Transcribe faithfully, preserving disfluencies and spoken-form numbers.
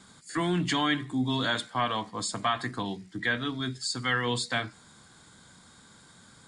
Throne joined Google as part of a sabbatical, together with Severo Stanford.